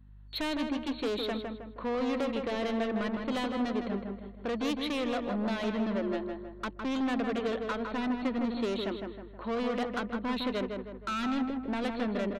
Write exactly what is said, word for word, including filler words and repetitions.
ശിക്ഷാവിധിക്ക് ശേഷം ഖോയുടെ വികാരങ്ങൾ മനസ്സിലാകുന്ന വിധം പ്രതീക്ഷയുള്ള ഒന്നായിരുന്നുവെന്ന് അപ്പീൽ നടപടികൾ അവസാനിച്ചതിനു ശേഷം ഖോയുടെ അഭിഭാഷകൻ ആനന്ദ് നളചന്ദ്രൻ